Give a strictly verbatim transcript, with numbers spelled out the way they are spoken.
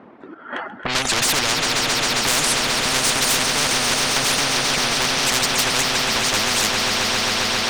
Malgré cela, Bass n'a pas cessé de dans sa musique.